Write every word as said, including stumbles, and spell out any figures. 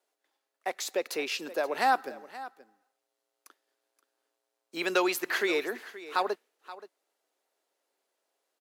expectation that that would happen. Even though he's the creator, how would it